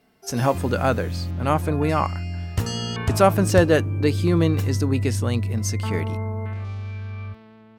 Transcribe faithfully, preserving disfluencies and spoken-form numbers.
and helpful to others, and often we are. It's often said that the human is the weakest link in security.